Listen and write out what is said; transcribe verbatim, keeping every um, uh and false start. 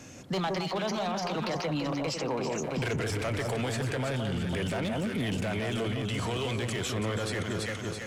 de matrículas nuevas, que es lo que ha tenido este gobierno. Representante, ¿cómo es el tema del, del DANE? El DANE lo dijo donde que eso no era cierto.